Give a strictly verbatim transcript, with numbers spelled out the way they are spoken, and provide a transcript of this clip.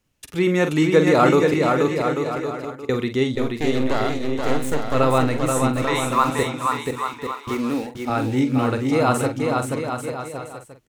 premier league ಅಲ್ಲಿ ಆಡೋಕೆ ಅವರಿಗೆ ಪರವಾನಗಿ ಇನ್ನು ಆ ಲೀಗ್ ನೋಡಕ್ಕೆ ಆಸಕ್ತಿ ಆಸಕ್ತಿ ಆಸಕ್ತಿ